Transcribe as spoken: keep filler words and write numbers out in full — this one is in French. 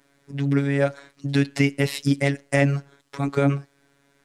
w a deux t f i l n point com.